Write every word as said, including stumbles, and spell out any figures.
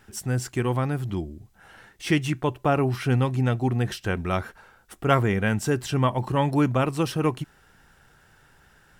skierowane w dół. Siedzi podparłszy nogi na górnych szczeblach. W prawej ręce trzyma okrągły, bardzo szeroki